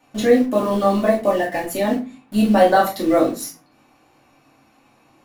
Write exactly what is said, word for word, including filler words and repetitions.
por un hombre por la canción Give My Love to Rose.